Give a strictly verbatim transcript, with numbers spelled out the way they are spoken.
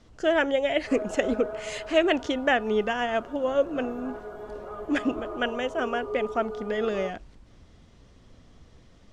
คือทำยังไงถึงจะหยุดให้มันคิดแบบนี้ได้อะเพราะว่ามันมันมันไม่สามารถเปลี่ยนความคิดได้เลยอะ